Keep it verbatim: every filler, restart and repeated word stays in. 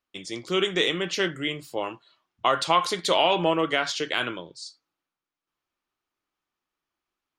including the immature green form, are toxic to all monogastric animals.